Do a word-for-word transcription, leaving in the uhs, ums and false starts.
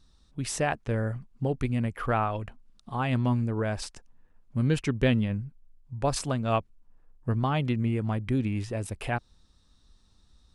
We sat there, moping in a crowd, I among the rest, when Mister Benyon, bustling up, reminded me of my duties as a captain.